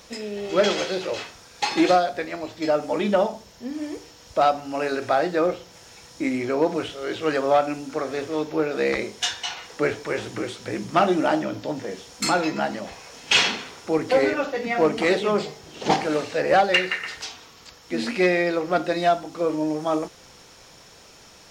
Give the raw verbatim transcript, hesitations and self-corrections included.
Y... Bueno, pues eso. Iba, teníamos que ir al molino uh-huh. para molerle para ellos y luego pues eso llevaban un proceso pues de pues pues pues más de un año entonces, más de un año. Porque porque esos porque los cereales que es que los mantenían como los más